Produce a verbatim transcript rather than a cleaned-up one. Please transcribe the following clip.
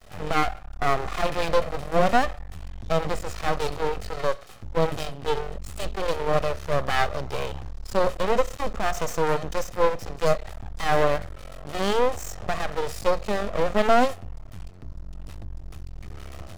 not um, hydrated with water, and this is how they're going to look when they've been steeping in water for about a day. So in the food processor, we're just going to get our beans that have been soaking overnight.